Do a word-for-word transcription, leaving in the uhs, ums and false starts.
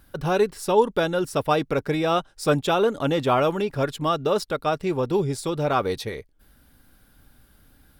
આધારિત સૌર પૅનલ સફાઈ પ્રક્રિયા, સંચાલન અને જાળવણી ખર્ચમાં દસ ટકાથી વધુ હિસ્સો ધરાવે છે.